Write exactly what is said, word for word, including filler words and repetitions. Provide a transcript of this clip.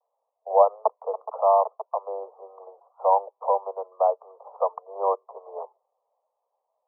One can carve amazingly strong permanent magnets from neodymium.